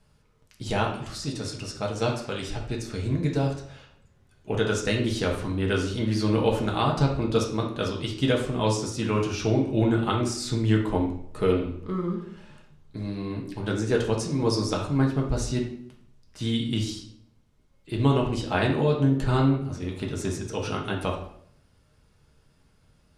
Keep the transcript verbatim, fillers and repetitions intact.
Ja, lustig, dass du das gerade sagst, weil ich habe jetzt vorhin gedacht, oder das denke ich ja von mir, dass ich irgendwie so eine offene Art habe und dass man, also ich gehe davon aus, dass die Leute schon ohne Angst zu mir kommen können. Mhm. Und dann sind ja trotzdem immer so Sachen manchmal passiert, die ich immer noch nicht einordnen kann. Also okay, das ist jetzt auch schon einfach